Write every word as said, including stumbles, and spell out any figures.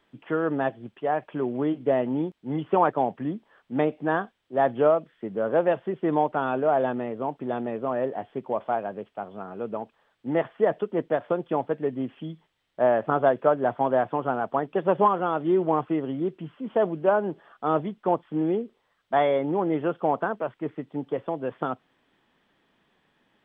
Piqûre, Marie-Pierre, Chloé, Dany, mission accomplie. Maintenant, la job, c'est de reverser ces montants-là à la maison, puis la maison, elle, elle sait quoi faire avec cet argent-là. Donc, merci à toutes les personnes qui ont fait le défi euh, sans alcool de la Fondation Jean Lapointe, que ce soit en janvier ou en février. Puis si ça vous donne envie de continuer, ben nous, on est juste contents parce que c'est une question de santé.